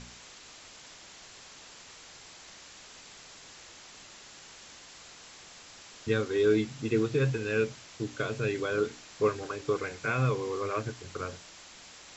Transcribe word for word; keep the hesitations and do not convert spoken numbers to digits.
Ya veo, ¿y, y te gustaría tener tu casa igual por el momento rentada o la vas a comprar?